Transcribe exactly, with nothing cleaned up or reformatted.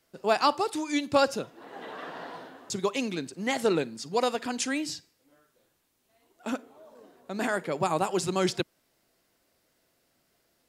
Ouais, un pote ou une pote? So we got England, Netherlands. What other countries? America. Uh, America. Wow, that was the most...